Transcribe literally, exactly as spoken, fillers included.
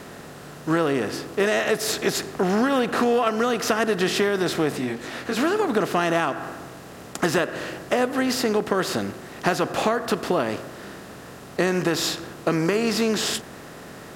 Really is. And it's, it's really cool. I'm really excited to share this with you. Because really what we're going to find out is that every single person has a part to play in this amazing story